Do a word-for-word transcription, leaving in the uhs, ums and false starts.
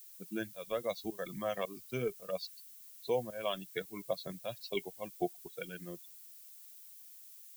Nad lendavad väga suurel määral töö pärast. Soome elanike hulgas on tähtsal kohal puhkuselennud.